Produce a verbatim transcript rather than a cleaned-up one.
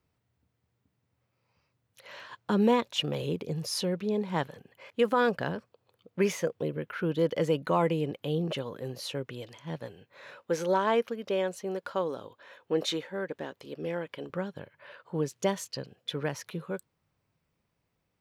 A match made in Serbian heaven. Jovanka, recently recruited as a guardian angel in Serbian heaven, was lively dancing the kolo when she heard about the American brother who was destined to rescue her.